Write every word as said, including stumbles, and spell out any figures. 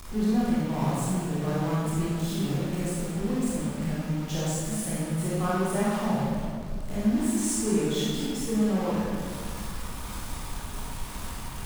There's nothing lost simply by one's being here because the voice will become just the same as if I was at home. And Missus Squeal, she keeps doing order.